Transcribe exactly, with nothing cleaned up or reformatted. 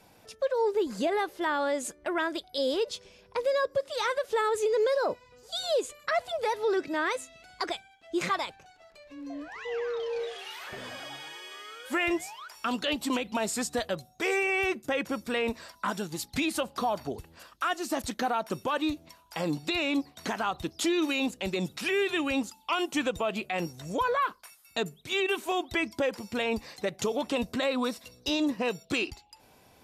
To put all the yellow flowers around the edge, and then I'll put the other flowers in the middle. Yes, I think that will look nice. Okay, hier gaan ek. Friends, I'm going to make my sister a big paper plane out of this piece of cardboard. I just have to cut out the body and then cut out the two wings and then glue the wings onto the body and voila! A beautiful big paper plane that Toko can play with in her bed.